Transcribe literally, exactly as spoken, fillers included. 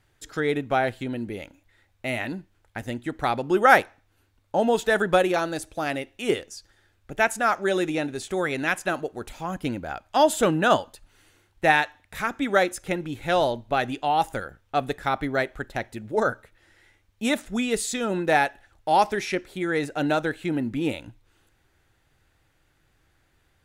created by a human being. And I think you're probably right. Almost everybody on this planet is. But that's not really the end of the story, and that's not what we're talking about. Also note that copyrights can be held by the author of the copyright-protected work. If we assume that authorship here is another human being,